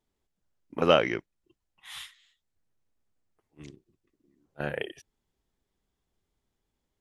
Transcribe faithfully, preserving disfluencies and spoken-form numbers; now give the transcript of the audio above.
मजा आ गया। नाइस।